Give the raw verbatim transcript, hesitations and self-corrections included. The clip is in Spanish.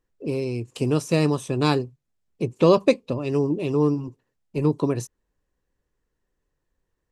eh, que no sea emocional en todo aspecto, en un, en un, en un comercial.